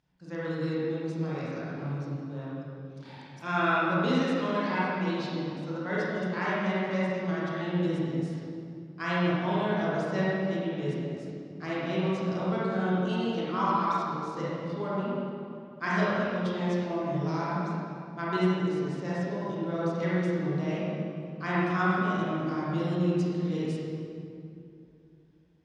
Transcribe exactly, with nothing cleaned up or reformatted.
'Cause they really did make me somebody else out of money as well. Um, the business owner affirmation. So the first one is I am manifesting my dream business. I am the owner of a seven-figure business. I am able to overcome any and all obstacles set before me. I help people transform their lives. My business is successful and grows every single day. I am confident in my ability to create